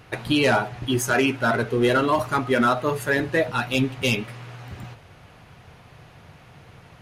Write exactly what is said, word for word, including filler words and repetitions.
Kia y Sarita retuvieron los campeonatos frente a Inc Inc